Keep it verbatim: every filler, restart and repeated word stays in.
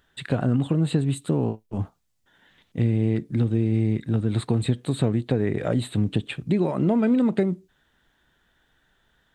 Chica, a lo mejor no sé si has visto eh, lo de lo de los conciertos ahorita de, ay, este muchacho. Digo, no, a mí no me caen,